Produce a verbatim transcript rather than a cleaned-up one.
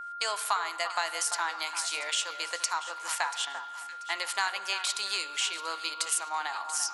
You'll find that by this time next year she'll be the top of the fashion, and if not engaged to you, she will be to someone else.